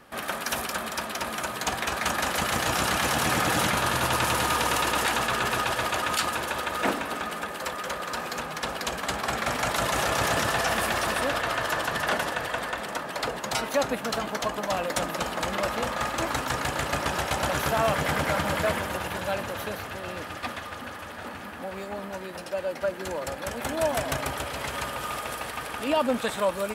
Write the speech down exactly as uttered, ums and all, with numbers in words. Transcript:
Byśmy tam popakowali, tam w nocy. Tak stała, tam wyciągali to wszystko i mówi, on mówi, gadać będzie łora. Ja mówię, no. I ja bym coś robił.